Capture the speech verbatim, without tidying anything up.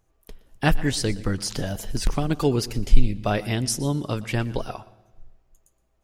After Sigbert's death, his chronicle was continued by Anselm of Gembloux.